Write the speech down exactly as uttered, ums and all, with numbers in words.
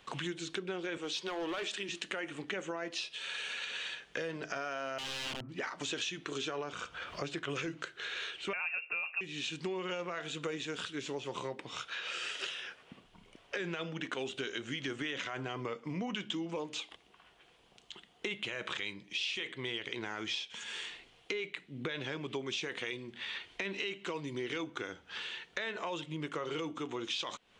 Computers. Ik heb nog even snel een livestream zitten kijken van Kev Rights. En uh, ja, het was echt super gezellig. Hartstikke leuk. Zo het Noorden waren ze bezig, dus dat was wel grappig. En nou moet ik als de wieder weer gaan naar mijn moeder toe, want ik heb geen cheque meer in huis. Ik ben helemaal door mijn cheque heen en ik kan niet meer roken. En als ik niet meer kan roken, word ik zacht.